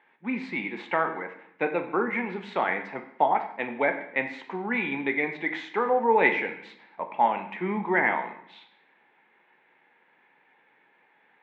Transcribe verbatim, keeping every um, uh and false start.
We see, to start with, that the virgins of science have fought and wept and screamed against external relations upon two grounds.